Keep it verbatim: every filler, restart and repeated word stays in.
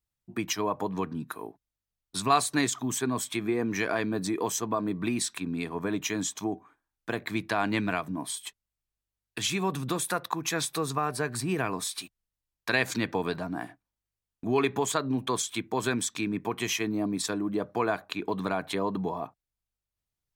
pičov a podvodníkov. Z vlastnej skúsenosti viem, že aj medzi osobami blízkymi jeho veličenstvu prekvitá nemravnosť. Život v dostatku často zvádza k zhýralosti. Trefne povedané. Kvôli posadnutosti pozemskými potešeniami sa ľudia poľahky odvrátia od Boha.